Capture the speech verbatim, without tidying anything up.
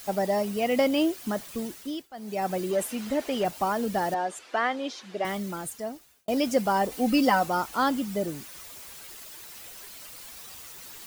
ಅವರ ಎರಡನೇ ಮತ್ತು ಈ ಪಂದ್ಯಾವಳಿಯ ಸಿದ್ಧತೆಯ ಪಾಲುದಾರ Spanish grand master Elizbar Ubilava ಆಗಿದ್ದರು.